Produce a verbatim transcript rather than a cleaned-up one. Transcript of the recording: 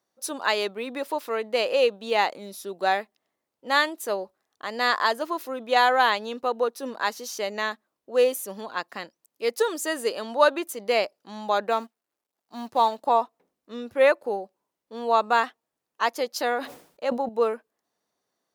tum ayɛ biribi foforo dɛ ebia nsuguar, nantew anaa adze foforo biara a nyimpa botum ahyehyɛ na woesi ho akan. Yetum nso dze mboa bi te dɛ mbɔdɔm, mpɔnkɔ, mprako, nwɔba, akyekyer, ebubur,